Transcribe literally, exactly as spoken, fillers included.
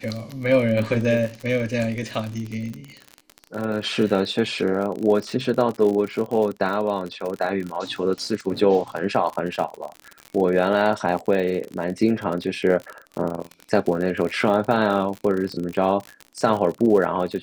就没有人会在没有这样一个场地给你。呃，是的，确实，我其实到德国之后打网球、打羽毛球的次数就很少很少了。我原来还会蛮经常，就是嗯、呃，在国内的时候吃完饭啊，或者是怎么着，散会儿步，然后就去